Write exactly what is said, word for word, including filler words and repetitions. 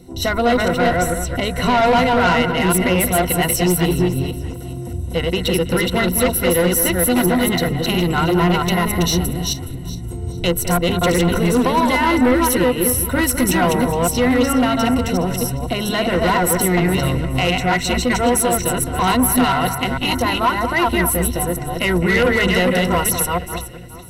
Chevrolet presents a car-like ride in space like an S U V. It features a three point six liter six-cylinder engine and an automatic transmission. Its top features include fold-down Mercedes, cruise control, steering wheel mounted controls, a leather-wrapped steering wheel, a traction control system, on-snout, an anti-lock braking system, a rear window defroster.